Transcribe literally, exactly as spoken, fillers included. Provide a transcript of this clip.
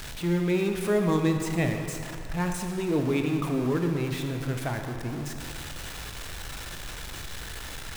She remained for a moment tense, passively awaiting coordination of her faculties.